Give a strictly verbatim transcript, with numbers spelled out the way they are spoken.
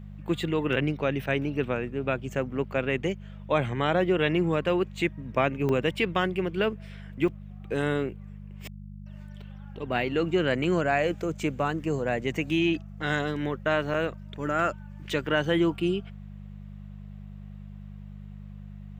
कुछ लोग running qualify नहीं कर पा रहे थे, बाकी सब लोग कर रहे थे। और हमारा जो रनिंग हुआ था वो चिप बांध के हुआ था। चिप बांध के मतलब जो आ, तो भाई लोग जो रनिंग हो रहा है तो चिप बांध के हो रहा है। जैसे कि आ, मोटा सा थोड़ा चक्रा सा जो कि